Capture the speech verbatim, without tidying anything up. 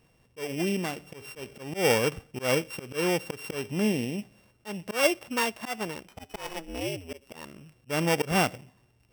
so we might forsake the Lord, right? So they will forsake me. And break my covenant that I have made with them. Then what would happen?